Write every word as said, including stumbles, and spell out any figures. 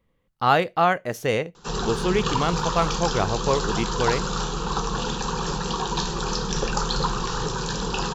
I R এছে বছৰি কিমান শতাংশ গ্ৰাহকৰ অডিট কৰে?